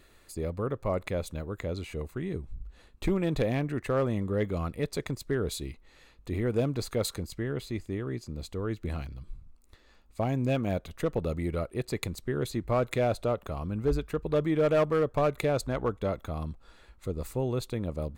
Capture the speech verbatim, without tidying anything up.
The Alberta Podcast Network has a show for you. Tune in to Andrew, Charlie, and Greg on It's a Conspiracy to hear them discuss conspiracy theories and the stories behind them. Find them at w w w dot its a conspiracy podcast dot com and visit w w w dot alberta podcast network dot com for the full listing of Alberta